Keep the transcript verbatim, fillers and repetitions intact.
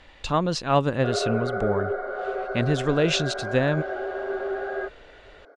Thomas Alva Edison was born, and his relations to them